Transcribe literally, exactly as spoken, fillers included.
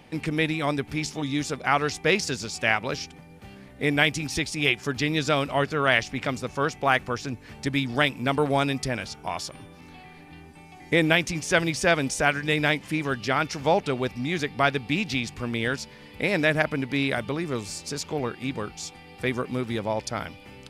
Committee on the Peaceful Use of Outer Space is established. In nineteen sixty-eight, Virginia's own Arthur Ashe becomes the first black person to be ranked number one in tennis. Awesome. In nineteen seventy-seven, Saturday Night Fever, John Travolta with music by the Bee Gees premieres, and that happened to be, I believe it was Siskel or Ebert's favorite movie of all time.